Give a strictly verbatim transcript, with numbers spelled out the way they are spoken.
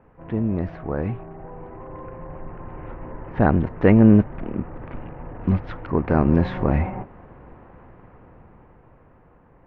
In this way. Found the thing and the... let's go down this way.